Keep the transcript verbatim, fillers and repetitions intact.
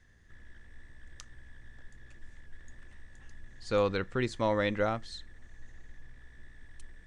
So they're pretty small raindrops.